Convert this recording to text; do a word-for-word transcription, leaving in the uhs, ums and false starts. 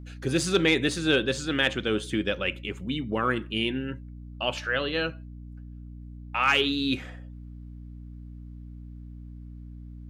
Because this is a ma- this is a this is a match with those two that, like, if we weren't in Australia, I